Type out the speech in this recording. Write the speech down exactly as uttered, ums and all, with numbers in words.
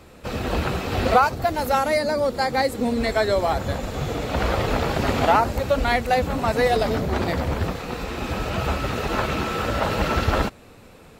रात का नज़ारा ही अलग होता है गाइस घूमने का, जो बात है रात की तो नाइट लाइफ में मज़ा ही अलग है घूमने का।